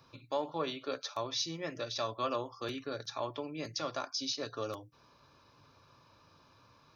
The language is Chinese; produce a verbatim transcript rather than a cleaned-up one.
包括一个朝西面的小阁楼和一个朝东面较大机械的阁楼。